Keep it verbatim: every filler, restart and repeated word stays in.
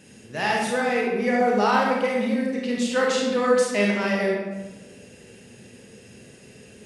That's right, we are live again here at the Construction Dorks, and I am